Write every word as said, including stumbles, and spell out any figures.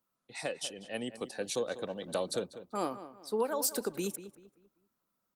hedge in any potential economic downturn. Huh. So what else took a beat?